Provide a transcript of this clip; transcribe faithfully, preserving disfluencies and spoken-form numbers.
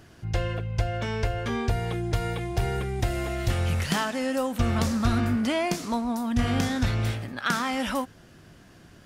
It clouded over on Monday morning, and I had hoped